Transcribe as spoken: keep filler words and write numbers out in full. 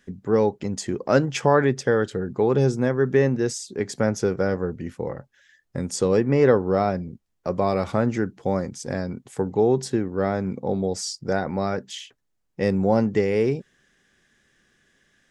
It broke into uncharted territory. Gold has never been this expensive ever before. And so it made a run about one hundred points. And for gold to run almost that much in one day,